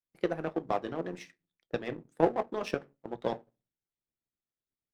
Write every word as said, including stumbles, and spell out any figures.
كده هناخد بعضنا ونمشي. تمام، فهم اتناشر نقطة.